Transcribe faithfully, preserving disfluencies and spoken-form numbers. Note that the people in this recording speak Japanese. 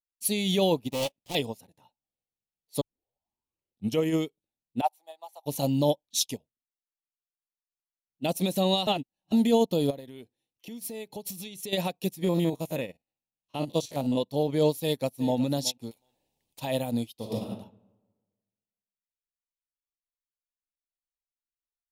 水容疑で逮捕された。そ女優、夏目雅子さんの死去。夏目さんは難病と言われる急性骨髄性白血病に侵され、半年間の闘病生活も虚しく、帰らぬ人となった。